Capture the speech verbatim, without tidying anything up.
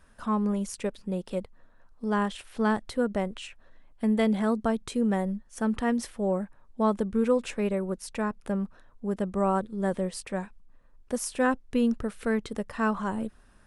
calmly stripped naked, lashed flat to a bench, and then held by two men, sometimes four, while the brutal trader would strap them with a broad leather strap, the strap being preferred to the cowhide,